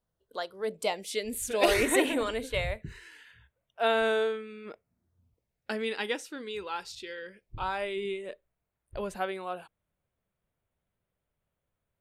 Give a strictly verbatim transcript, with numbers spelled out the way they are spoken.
like, redemption stories that you want to share? Um, I mean, I guess for me last year, I was having a lot of